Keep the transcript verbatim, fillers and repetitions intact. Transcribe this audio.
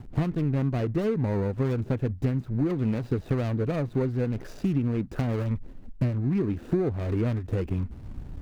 Hunting them by day, moreover, in such a dense wilderness as surrounded us, was an exceedingly tiring and really foolhardy undertaking.